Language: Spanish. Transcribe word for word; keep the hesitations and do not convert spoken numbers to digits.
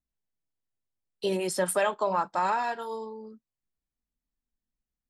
Y se fueron como a paro.